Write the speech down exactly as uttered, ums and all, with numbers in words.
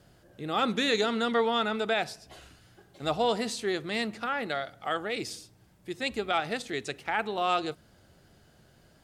You know, I'm big, I'm number one, I'm the best. And the whole history of mankind, our, our race, if you think about history, it's a catalog of